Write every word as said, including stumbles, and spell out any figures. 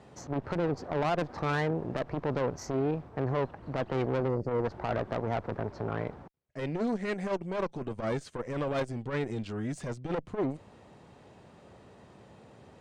We put in a lot of time that people don't see and hope that they really enjoy this product that we have for them tonight. A new handheld medical device for analyzing brain injuries has been approved